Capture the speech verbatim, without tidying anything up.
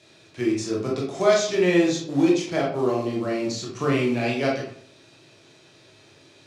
pizza. But the question is, which pepperoni reigns supreme? Now you got the